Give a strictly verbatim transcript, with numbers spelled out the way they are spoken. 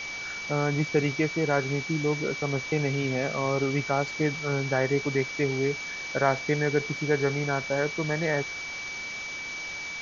अ, जिस तरीके से राजनीति लोग समझते नहीं है और विकास के अ, दायरे को देखते हुए रास्ते में अगर किसी का जमीन आता है तो मैंने